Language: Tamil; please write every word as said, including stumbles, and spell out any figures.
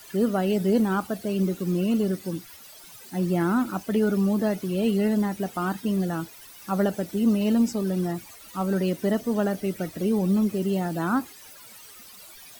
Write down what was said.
வயது நாற்பத்தைந்துக்கு மேல் இருக்கும். ஐயா, அப்படி ஒரு மூதாட்டியை ஈழ நாட்டில் பார்த்தீங்களா? அவளை பற்றி மேலும் சொல்லுங்க. அவளுடைய பிறப்பு வளர்ப்பை பற்றி ஒன்றும் தெரியாதா?